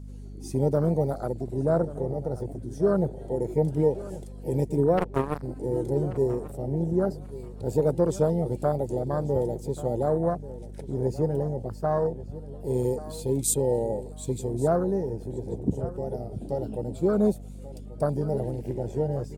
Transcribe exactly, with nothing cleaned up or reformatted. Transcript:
sino también con articular con otras instituciones. Por ejemplo, en este lugar, eh, veinte familias, hace catorce años que estaban reclamando el acceso al agua y recién el año pasado eh, se, hizo, se hizo viable, es decir, que se pusieron todas, todas las conexiones, están teniendo las bonificaciones